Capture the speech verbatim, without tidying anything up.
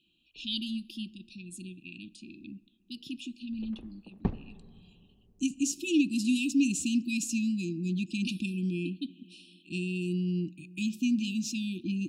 How do you keep a positive attitude? What keeps you coming into work every day? It's, it's funny because you asked me the same question when, when you came to Panama. And I think the answer is,